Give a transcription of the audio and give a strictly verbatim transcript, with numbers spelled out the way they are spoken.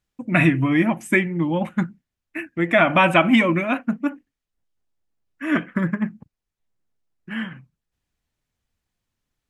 Lúc này với học sinh đúng không? Với cả ban giám hiệu nữa.